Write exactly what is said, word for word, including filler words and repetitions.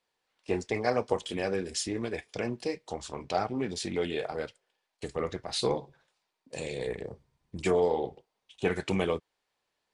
que él tenga la oportunidad de decirme de frente, confrontarlo y decirle, oye, a ver, ¿qué fue lo que pasó? Eh, yo quiero que tú me lo